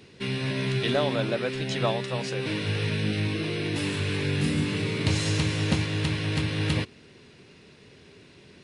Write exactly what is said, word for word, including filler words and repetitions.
Et là, on a la batterie qui va rentrer en scène.